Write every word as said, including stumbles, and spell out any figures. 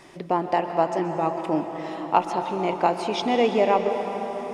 Բանտարկված են Բաքվում։ Արցախի ներկայացուցիչները եռաբաց